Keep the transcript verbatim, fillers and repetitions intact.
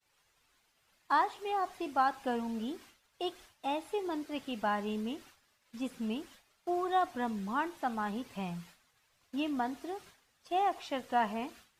आज मैं आपसे बात करूंगी एक ऐसे मंत्र के बारे में जिसमें पूरा ब्रह्मांड समाहित है। ये मंत्र छह अक्षर का है